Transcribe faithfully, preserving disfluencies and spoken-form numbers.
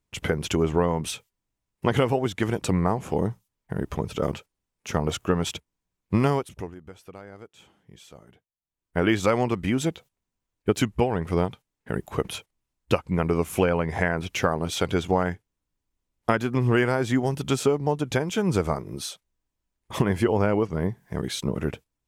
which pins to his robes. I could have always given it to Malfoy, Harry pointed out. Charles grimaced. No, it's probably best that I have it, he sighed. At least I won't abuse it. You're too boring for that, Harry quipped, ducking under the flailing hands Charles sent his way. I didn't realize you wanted to serve more detentions, Evans. Only if you're there with me, Harry snorted.